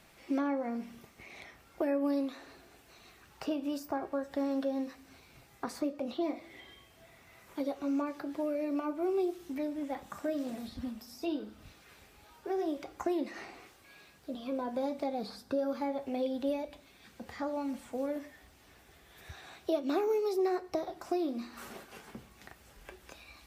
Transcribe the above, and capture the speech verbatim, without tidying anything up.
my room, where when T Vs start working again, I sleep in here. I got my marker board. My room ain't really that clean, as you can see. Really ain't that clean. Then you have my bed that I still haven't made yet. A pillow on the floor. Yeah, my room is not that clean.